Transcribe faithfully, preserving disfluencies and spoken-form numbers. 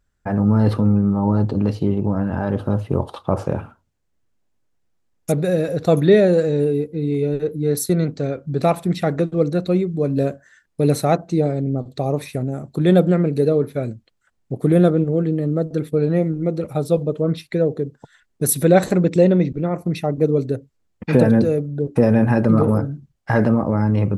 معلومات من المواد التي يجب أن أعرفها في وقت قصير. طب آه، طب ليه آه، يا ياسين، انت بتعرف تمشي على الجدول ده طيب، ولا ولا ساعات يعني ما بتعرفش؟ يعني كلنا بنعمل جداول فعلا، وكلنا بنقول ان المادة الفلانية من المادة هظبط وامشي كده وكده، بس في الاخر بتلاقينا مش بنعرف نمشي على الجدول ده. انت بت... فعلا ب... فعلا هذا ما أ- ب... هذا ما أعانيه